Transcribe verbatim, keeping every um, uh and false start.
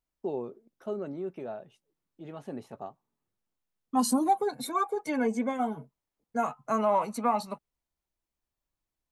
構買うのに勇気がいりませんでしたか？まあ、少額、少額っていうのは一番な、あの、一番その、